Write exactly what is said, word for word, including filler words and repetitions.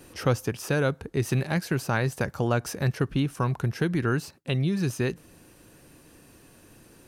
Trusted Setup is an exercise that collects entropy from contributors and uses it